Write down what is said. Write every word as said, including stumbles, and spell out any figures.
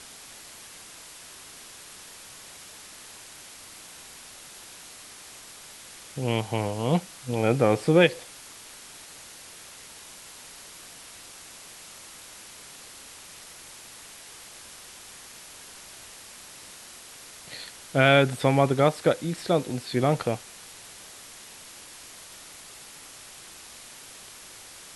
Mhm. Ja, da hast du recht. Äh, das war Madagaskar, Island und Sri Lanka.